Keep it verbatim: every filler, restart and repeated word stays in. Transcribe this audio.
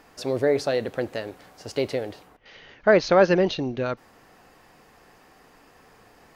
So we're very excited to print them, so stay tuned. All right, so as I mentioned, uh,